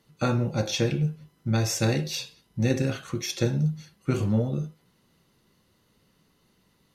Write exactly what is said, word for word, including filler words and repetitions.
Hamont-Achel, Maaseik, Niederkruchten, Roermond.